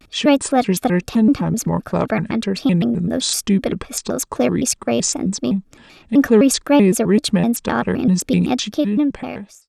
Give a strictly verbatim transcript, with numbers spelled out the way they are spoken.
She writes letters that are ten times more clever and entertaining than those stupid epistles Clarice Gray sends me. And Clarice Gray is a rich man's daughter and is being educated in Paris.